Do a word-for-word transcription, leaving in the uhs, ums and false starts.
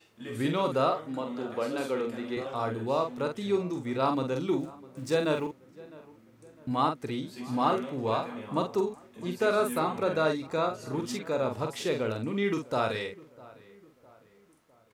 ವಿನೋದ ಮತ್ತು ಬಣ್ಣಗಳೊಂದಿಗೆ ಆಡುವ ಪ್ರತಿಯೊಂದು ವಿರಾಮದಲ್ಲೂ ಜನರು ಮಾತ್ರಿ, ಮಾಲ್ಪುವಾ ಮತ್ತು ಇತರ ಸಾಂಪ್ರದಾಯಿಕ ರುಚಿಕರ ಭಕ್ಷ್ಯಗಳನ್ನು ನೀಡುತ್ತಾರೆ.